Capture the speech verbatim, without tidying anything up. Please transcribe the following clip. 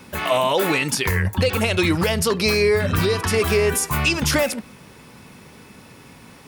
all winter. They can handle your rental gear, lift tickets, even transport.